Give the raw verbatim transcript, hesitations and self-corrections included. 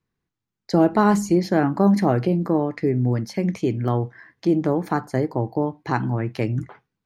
在巴士上剛才經過屯門青田路見到發仔哥哥拍外景